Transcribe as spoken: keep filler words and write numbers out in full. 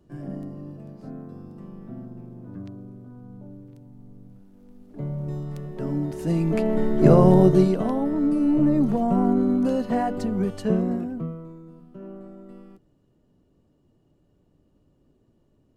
Don't think you're the only one that had to return.